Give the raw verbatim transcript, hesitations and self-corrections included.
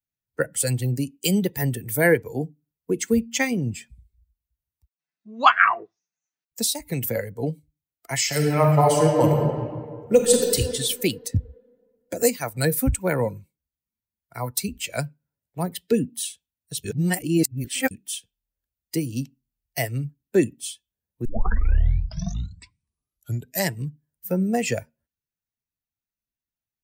representing the independent variable which we change. Wow! The second variable, as shown in our classroom model, looks at the teacher's feet, but they have no footwear on. Our teacher likes boots, as with shoots. D, M, boots, with and M for measure.